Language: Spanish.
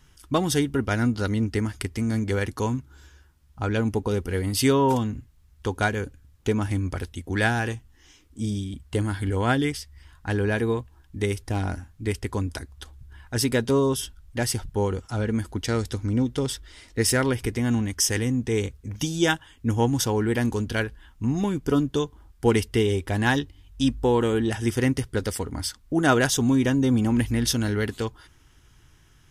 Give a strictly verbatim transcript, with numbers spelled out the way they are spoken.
Vamos a ir preparando también temas que tengan que ver con hablar un poco de prevención, tocar temas en particular y temas globales a lo largo de, esta, de este contacto. Así que a todos, gracias por haberme escuchado estos minutos, desearles que tengan un excelente día, nos vamos a volver a encontrar muy pronto por este canal y por las diferentes plataformas. Un abrazo muy grande, mi nombre es Nelson Alberto.